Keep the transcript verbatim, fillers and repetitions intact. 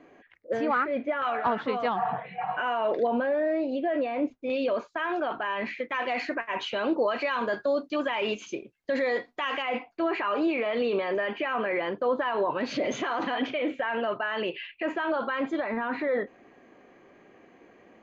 鸡娃、呃、睡觉，然后哦睡觉。呃，我们一个年级有三个班，是大概是把全国这样的都丢在一起，就是大概多少亿人里面的这样的人都在我们学校的这三个班里，这三个班基本上是